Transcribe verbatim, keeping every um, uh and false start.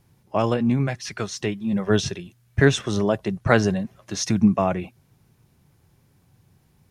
While at New Mexico State University, Pierce was elected president of the student body.